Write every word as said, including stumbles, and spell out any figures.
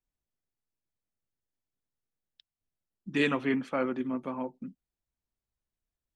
Den auf jeden Fall, würde ich mal behaupten.